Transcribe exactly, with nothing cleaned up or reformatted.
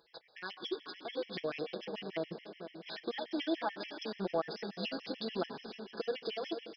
more, more, more,